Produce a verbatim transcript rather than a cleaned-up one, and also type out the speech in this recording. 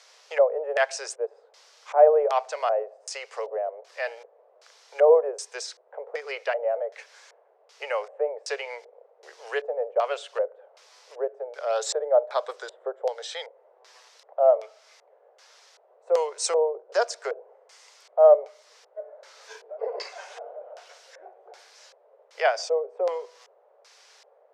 you know, Nginx is this highly optimized C program, and Node is this completely dynamic, you know, thing sitting, written in JavaScript, written, uh, sitting on top of this virtual machine. Um, so, so that's good. Um, yeah, so, so